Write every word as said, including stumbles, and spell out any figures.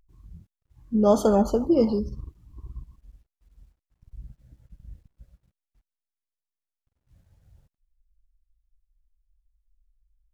Nossa, eu não sabia disso.